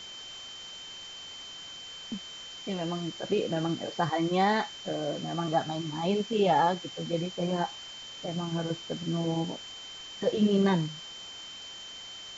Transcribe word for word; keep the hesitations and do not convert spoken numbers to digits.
Ya memang, tapi memang usahanya, eee, memang nggak main-main sih ya gitu. Jadi kayak emang harus penuh keinginan.